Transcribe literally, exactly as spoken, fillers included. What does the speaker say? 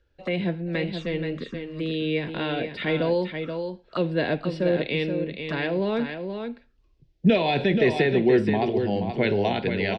They have mentioned, they have mentioned the, the uh, title, uh, title of the episode, of the episode in dialogue. dialogue. No, I think no, they say, the, word, they say model the word model home quite a lot in the episode.